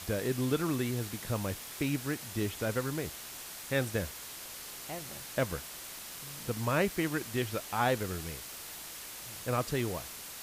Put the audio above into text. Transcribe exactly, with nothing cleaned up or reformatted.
uh, it literally has become my favorite dish that I've ever made. Hands down. Ever? Ever. Mm. The, my favorite dish that I've ever made. And I'll tell you why.